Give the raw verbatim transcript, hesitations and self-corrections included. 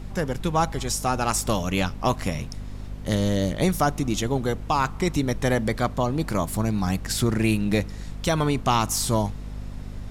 per Tupac c'è stata la storia, ok. eh, E infatti dice comunque Pac ti metterebbe K O al microfono e Mike sul ring. Chiamami pazzo.